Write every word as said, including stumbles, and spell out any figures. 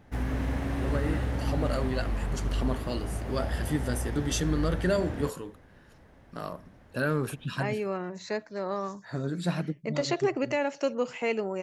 اللي هو ايه متحمر قوي، لا ما بحبوش متحمر خالص، هو خفيف بس يا دوب يشم النار كده ويخرج. اه. انا ما بشوفش حد. ايوه شكله اه. ما بشوفش حد انت بيعمل كده. شكلك بتعرف تطبخ حلو